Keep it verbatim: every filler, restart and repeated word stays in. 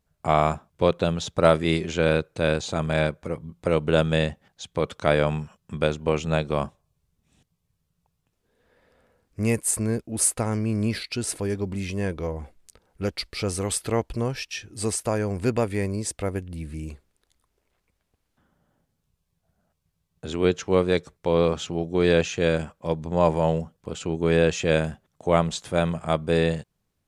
a potem sprawi, że te same pro- problemy spotkają bezbożnego. Niecny ustami niszczy swojego bliźniego, lecz przez roztropność zostają wybawieni sprawiedliwi. Zły człowiek posługuje się obmową, posługuje się kłamstwem, aby